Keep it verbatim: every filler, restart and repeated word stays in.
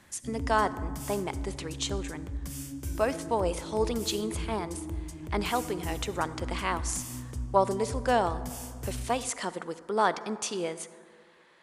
In the garden, they met the three children, both boys holding Jean's hands and helping her to run to the house, while the little girl, her face covered with blood and tears,